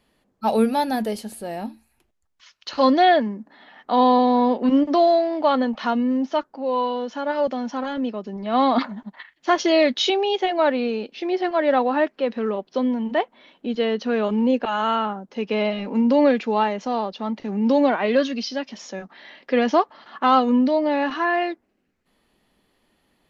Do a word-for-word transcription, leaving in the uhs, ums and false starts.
아, 얼마나 되셨어요? 저는 어, 운동과는 담 쌓고 살아오던 사람이거든요. 사실 취미 생활이, 취미 생활이라고 할 게 별로 없었는데, 이제 저희 언니가 되게 운동을 좋아해서 저한테 운동을 알려주기 시작했어요. 그래서, 아, 운동을 할